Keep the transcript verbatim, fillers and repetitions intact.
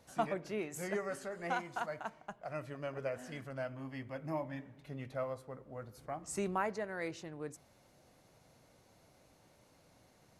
Oh, geez. So you're a certain age, like, I don't know if you remember that scene from that movie, but no, I mean, can you tell us what, what it's from? See, my generation would